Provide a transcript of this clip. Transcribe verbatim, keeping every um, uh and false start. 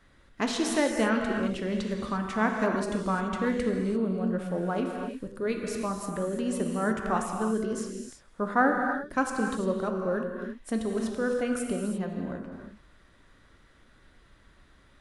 As she sat down to enter into the contract that was to bind her to a new and wonderful life, with great responsibilities and large possibilities, her heart, accustomed to look upward, sent a whisper of thanksgiving heavenward.